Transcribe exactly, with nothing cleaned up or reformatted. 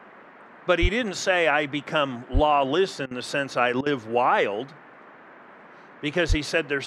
But he didn't say I become lawless in the sense I live wild, because he said there's